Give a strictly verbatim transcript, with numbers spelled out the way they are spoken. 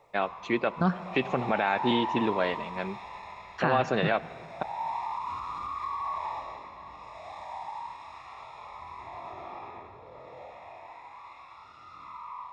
แบบชีวิตแบบเนาะชีวิตคนธรรมดาที่ที่รวยอะไรอย่างนั้นเพราะค่ะว่าส่วนใหญ่แบบ